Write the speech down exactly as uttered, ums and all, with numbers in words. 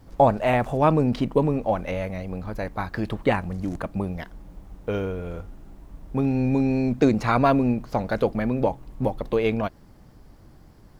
อ่อนแอเพราะว่ามึงคิดว่ามึงอ่อนแอไงมึงเข้าใจปะคือทุกอย่างมันอยู่กับมึงอ่ะเออมึงมึงตื่นเช้ามามึงส่องกระจกไหมมึงบอกบอกกับตัวเองหน่อย